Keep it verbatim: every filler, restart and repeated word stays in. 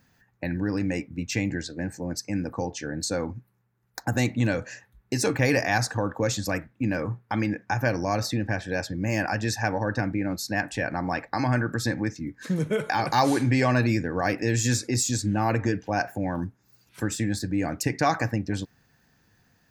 and really make be changers of influence in the culture. And so I think, you know, it's okay to ask hard questions. Like, you know, I mean, I've had a lot of student pastors ask me, man, I just have a hard time being on Snapchat. And I'm like, I'm one hundred percent with you. I, I wouldn't be on it either, right? There's just, it's just not a good platform for students to be on. TikTok, I think there's